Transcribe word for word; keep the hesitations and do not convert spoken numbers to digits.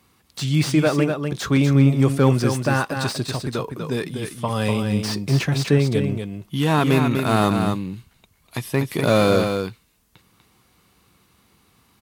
Do you see, Do you that, see link that link between, between your films? Is that, that just a topic, topic that, that you find interesting? interesting and, and yeah, I mean, yeah, I, mean um, um, I think uh,